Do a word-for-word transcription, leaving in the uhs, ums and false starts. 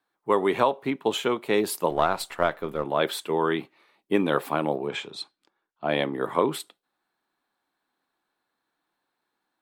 where we help people showcase the last track of their life story in their final wishes. I am your host,